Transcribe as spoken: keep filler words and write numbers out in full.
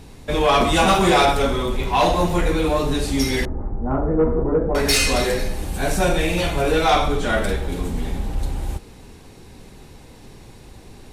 तो आप यहाँ को याद कर रहे हो कि how comfortable was this unit. यहाँ के लोग तो बड़े पॉलिटिक्स वाले हैं, ऐसा नहीं है, हर जगह आपको चार टाइप के लोग